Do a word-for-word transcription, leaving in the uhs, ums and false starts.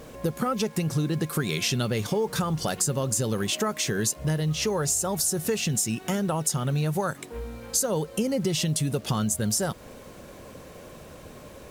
The project included the creation of a whole complex of auxiliary structures that ensure self-sufficiency and autonomy of work. So, in addition to the ponds themselves,